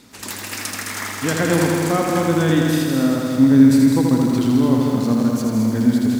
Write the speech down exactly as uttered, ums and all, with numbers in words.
Я хотел бы поблагодарить магазин Синкоп. Это тяжело разобрать целый магазин, чтобы